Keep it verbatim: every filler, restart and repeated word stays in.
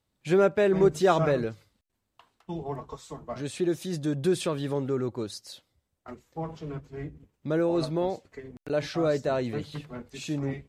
Je m'appelle Moti Arbel. Je suis le fils de deux survivants de l'Holocauste. Malheureusement, la Shoah est arrivée chez nous